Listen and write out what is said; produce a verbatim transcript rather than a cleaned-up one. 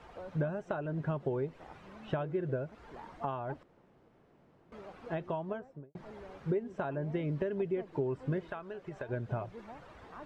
ॾह सालनि खां पोइ शागिर्द आर्ट्स ऐं कॉमर्स में ॿिनि सालनि जे इंटरमीडिएट कोर्स में शामिल थी सघनि था।